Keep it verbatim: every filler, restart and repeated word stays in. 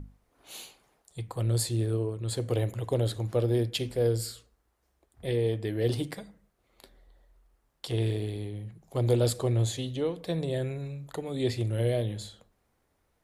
He conocido, no sé, por ejemplo, conozco un par de chicas eh, de Bélgica que cuando las conocí yo tenían como diecinueve años.